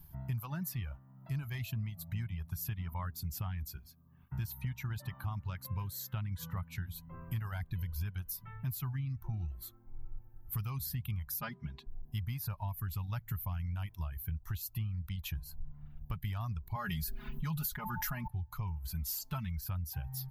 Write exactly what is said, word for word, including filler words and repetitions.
In Valencia, innovation meets beauty at the City of Arts and Sciences. This futuristic complex boasts stunning structures, interactive exhibits, and serene pools. For those seeking excitement, Ibiza offers electrifying nightlife and pristine beaches. But beyond the parties, you'll discover tranquil coves and stunning sunsets.